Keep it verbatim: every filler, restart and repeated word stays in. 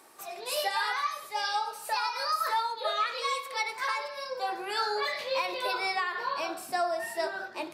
So, so, so, so Mommy's gonna cut the roof and put it on, and so, so, and